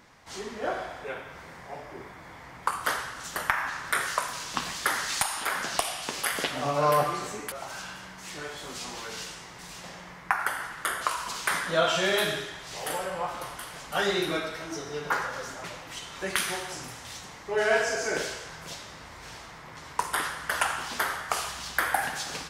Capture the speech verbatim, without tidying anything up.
Lidt mere? Ja. Okay. Ja, schön. Hey Gott, kannst du dir das richtig boxen. So, jetzt ist es.